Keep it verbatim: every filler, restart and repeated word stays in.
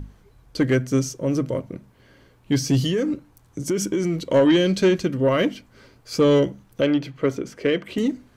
to get this on the bottom. You see here, this isn't orientated right, so I need to press the escape key